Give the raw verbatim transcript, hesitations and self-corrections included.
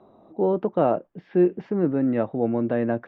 こことか、す住む分にはほぼ問題なく